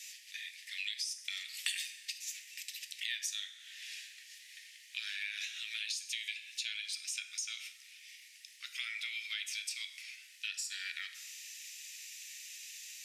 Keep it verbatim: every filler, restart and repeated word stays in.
come loose. Um, yeah, so I, uh, I managed to do the challenge that I set myself. I climbed all the way to the top. That's uh, out.